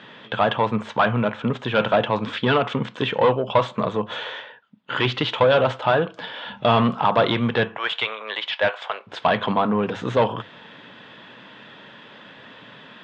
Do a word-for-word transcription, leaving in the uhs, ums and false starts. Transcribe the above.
dreitausendzweihundertfünfzig oder dreitausendvierhundertfünfzig Euro kosten, also richtig teuer das Teil, ähm, aber eben mit der durchgängigen Lichtstärke von zwei Komma null. Das ist auch